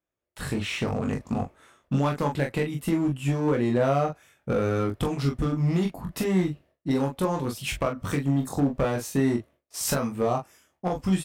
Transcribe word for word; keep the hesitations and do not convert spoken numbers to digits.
très chiant honnêtement. Moi, tant que la qualité audio elle est là, euh, tant que je peux m'écouter et entendre si je parle près du micro ou pas assez, ça me va. En plus,